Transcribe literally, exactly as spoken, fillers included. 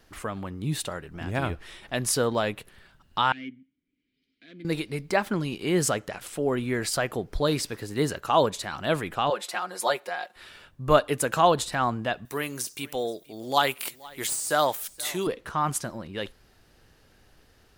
from when you started, Matthew. Yeah. And so like I I mean, like it, it definitely is like that four-year cycle place because it is a college town. Every college town is like that. But it's a college town that brings people like yourself to it constantly. Like